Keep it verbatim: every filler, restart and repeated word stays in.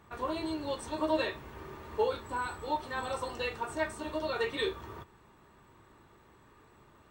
トレーニングを積むことでこういった大きなマラソンで活躍することができる。